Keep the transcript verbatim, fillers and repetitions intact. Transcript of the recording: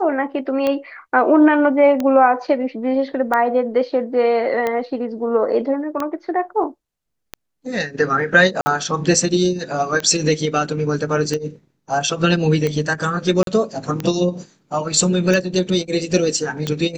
নাকি তুমি এই আহ, অন্যান্য যেগুলো আছে বিশ- বিশেষ করে বাইরের দেশের যে সিরিজ গুলো এই ধরনের কোনো কিছু দেখো? হ্যাঁ দেখো, আমি প্রায় আহ, সব দেশেরই ওয়েব সিরিজ দেখি, বা তুমি বলতে পারো যে আহ, সব ধরনের মুভি দেখি। তার কারণ কি বলতো, এখন তো আহ, ওই সব মুভিগুলো যদি একটু ইংরেজিতে রয়েছে, আমি যদিও